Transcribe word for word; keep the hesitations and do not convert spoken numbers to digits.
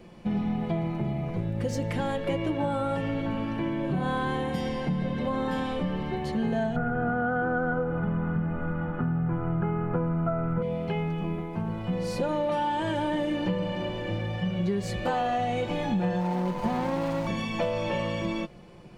'Cause I can't get the one I want to love. So I'm just biting my tongue.